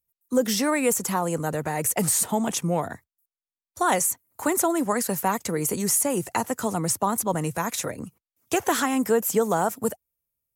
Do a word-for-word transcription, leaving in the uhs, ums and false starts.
luxurious Italian leather bags, and so much more. Plus, Quince only works with factories that use safe, ethical, and responsible manufacturing. Get the high-end goods you'll love with